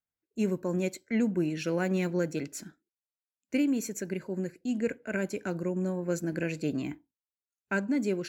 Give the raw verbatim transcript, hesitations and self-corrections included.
и выполнять любые желания владельца. Три месяца греховных игр ради огромного вознаграждения. Одна девушка